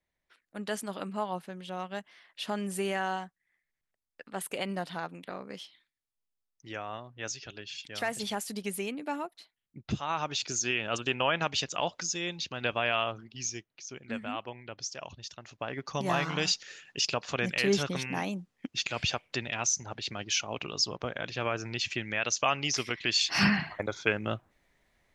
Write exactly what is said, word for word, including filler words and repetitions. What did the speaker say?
und das noch im Horrorfilmgenre schon sehr was geändert haben, glaube ich. Ja, ja, sicherlich, Ich ja. weiß Ich, nicht, hast du die gesehen überhaupt? ein paar habe ich gesehen. Also den neuen habe ich jetzt auch gesehen. Ich meine, der war ja riesig so in der Mhm. Werbung. Da bist du ja auch nicht dran vorbeigekommen Ja, eigentlich. Ich glaube, von den natürlich nicht, älteren, nein. ich glaube, ich habe den ersten habe ich mal geschaut oder so, aber ehrlicherweise nicht viel mehr. Das waren nie so wirklich meine Filme.